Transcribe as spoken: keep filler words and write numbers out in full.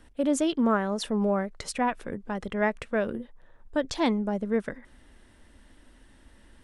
It is eight miles from Warwick to Stratford by the direct road, but ten by the river.